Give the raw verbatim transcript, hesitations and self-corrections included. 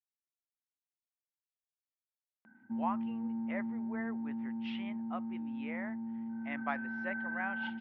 walking everywhere with her chin up in the air, and by the second round, she